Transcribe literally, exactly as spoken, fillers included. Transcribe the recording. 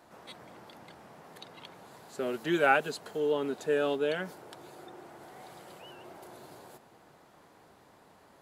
So to do that, just pull on the tail there.